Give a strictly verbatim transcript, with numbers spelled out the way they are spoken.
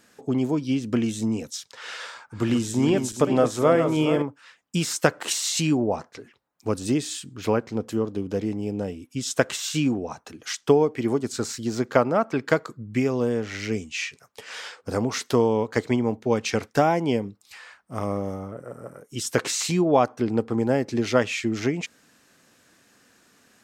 У него есть близнец. Близнец под названием Истаксиуатль. Вот здесь желательно твердое ударение на «и». Истаксиуатль, что переводится с языка натль как «белая женщина». Потому что, как минимум по очертаниям, Истаксиуатль напоминает лежащую женщину.